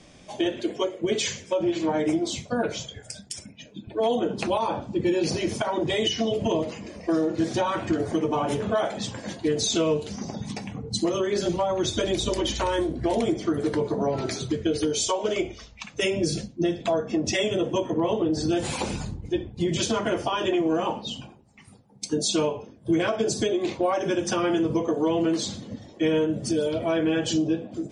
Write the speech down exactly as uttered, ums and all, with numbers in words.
fit to put which of his writings first? Romans. Why? Because it is the foundational book for the doctrine for the body of Christ. And so it's one of the reasons why we're spending so much time going through the book of Romans, is because there's so many things that are contained in the book of Romans that, that you're just not going to find anywhere else. And so we have been spending quite a bit of time in the book of Romans, and uh, I imagine that